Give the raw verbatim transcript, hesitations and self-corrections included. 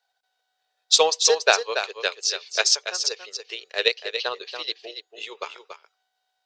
Son style baroque tardif a certaines affinités avec les plans de Filippo Juvarra.